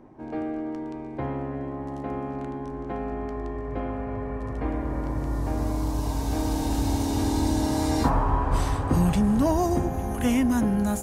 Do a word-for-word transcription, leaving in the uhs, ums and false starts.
우리 노래 만났어